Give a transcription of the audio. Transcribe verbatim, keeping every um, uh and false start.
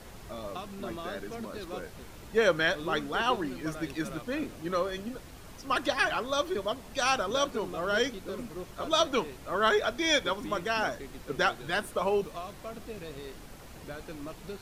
uh, like that as much. But yeah, man, like Lowry is the is the thing, you know, and you know, it's my guy. I love him. I'm God. I loved him. All right, I loved him. All right, I did. That was my guy. That that's the whole.